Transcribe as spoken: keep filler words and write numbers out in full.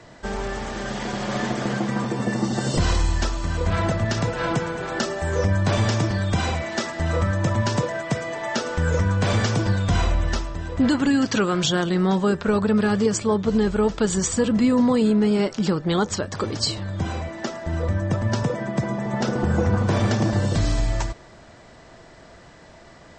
Dobro jutro vam želim. Ovo je program Radija Slobodna Evropa za Srbiju. Moje ime je Ljudmila Cvetković.